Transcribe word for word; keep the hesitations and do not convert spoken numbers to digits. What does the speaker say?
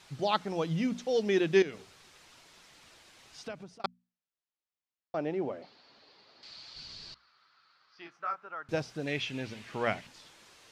blocking what you told me to do. Step aside. On anyway. See, it's not that our destination isn't correct.